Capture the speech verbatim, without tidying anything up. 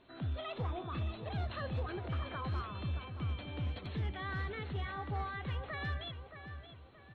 你来管我吗？你让他做那个大刀吧。